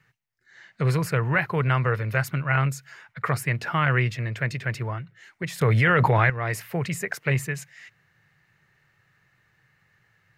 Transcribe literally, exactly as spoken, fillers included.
There was also a record number of investment rounds across the entire region in twenty twenty-one, which saw Uruguay rise forty-six places